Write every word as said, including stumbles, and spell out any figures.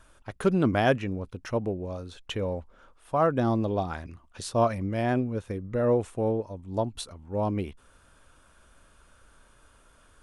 I couldn't imagine what the trouble was till, far down the line, I saw a man with a barrow full of lumps of raw meat.